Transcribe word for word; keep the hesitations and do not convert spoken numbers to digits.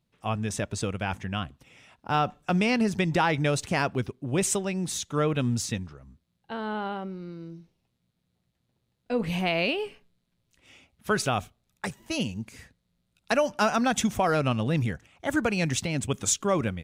on this episode of After Nine. Uh, a man has been diagnosed, Kat, with whistling scrotum syndrome. Um. Okay. First off, I think I don't. I'm not too far out on a limb here. Everybody understands what the scrotum